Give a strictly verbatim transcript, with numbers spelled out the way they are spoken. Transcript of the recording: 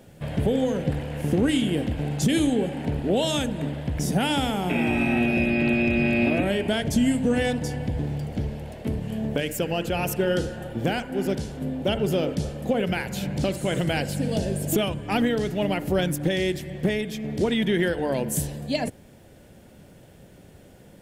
Four, three, two, one, time. All right, back to you, Grant. Thanks so much, Oscar. That was a that was a quite a match. That was quite a match. Yes, it was. So I'm here with one of my friends, Paige. Paige, what do you do here at Worlds? Yes.